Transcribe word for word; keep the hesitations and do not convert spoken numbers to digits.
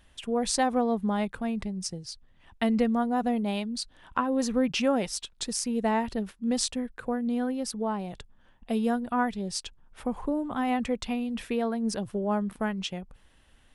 were several of my acquaintances, and among other names I was rejoiced to see that of Mister Cornelius Wyatt, a young artist for whom I entertained feelings of warm friendship.